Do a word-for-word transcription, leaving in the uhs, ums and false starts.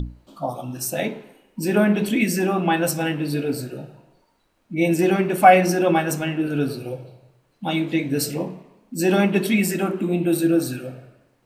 column this side. zero into three is zero, minus one into zero is zero. Again zero into five is zero, minus one into zero is zero. Now you take this row. zero into three is zero, two into zero is zero.